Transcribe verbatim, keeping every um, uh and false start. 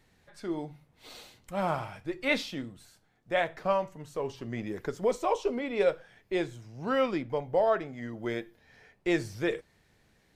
To ah, the issues that come from social media. Because what social media is really bombarding you with is this.